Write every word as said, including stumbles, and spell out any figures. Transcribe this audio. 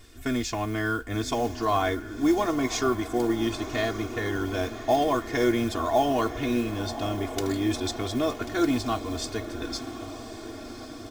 finish on there and it's all dry, we want to make sure before we use the cavity coater that all our coatings or all our painting is done before we use this, because no, the coating is not going to stick to this.